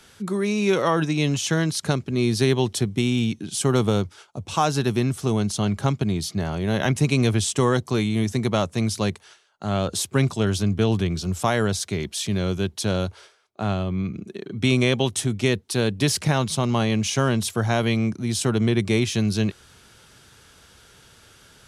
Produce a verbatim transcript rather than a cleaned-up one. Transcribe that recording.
Agree, are the insurance companies able to be sort of a, a positive influence on companies now? You know, I'm thinking of historically, you know, you think about things like uh, sprinklers in buildings and fire escapes, you know, that uh, um, being able to get uh, discounts on my insurance for having these sort of mitigations and